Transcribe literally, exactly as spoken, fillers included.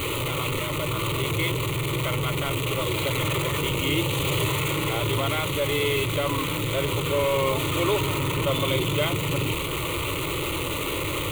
jalannya banyak sedikit dikarenakan curah hujan yang cukup tinggi. Nah, di mana dari jam dari pukul sepuluh sudah mulai hujan.